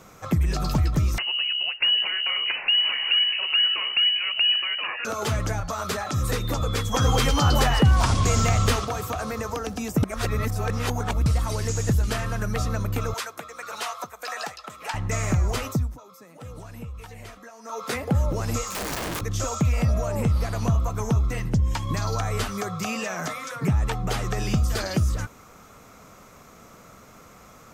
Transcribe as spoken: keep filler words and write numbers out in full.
Where drop bombs at? Say cover bitch, run away your mom's at. I've been that dope boy for a minute, rolling through your stick. I'm ready to so I knew what we did, how I live it as a man on a mission. I'm a killer with no pity, make a motherfucker feel it like goddamn, way too potent. One hit, get your head blown open. One hit, the choking. One hit, got a motherfucker roped in. Now I am your dealer, got it by the liters.